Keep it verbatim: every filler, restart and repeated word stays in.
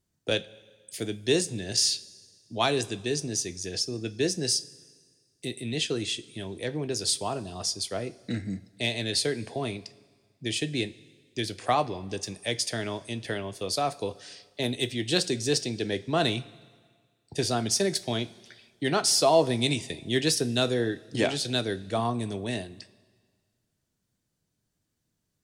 But for the business, why does the business exist? So the business initially, you know, everyone does a SWOT analysis, right? Mm-hmm. And, and at a certain point, there should be an there's a problem that's an external, internal, and philosophical. And if you're just existing to make money, to Simon Sinek's point, you're not solving anything. You're just another. You're yeah. just another gong in the wind.